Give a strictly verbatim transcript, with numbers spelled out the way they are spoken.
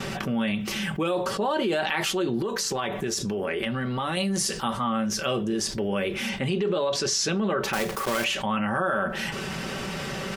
point? Well, Claudia actually looks like this boy and reminds Hans of this boy, and he develops a similar type crush on her.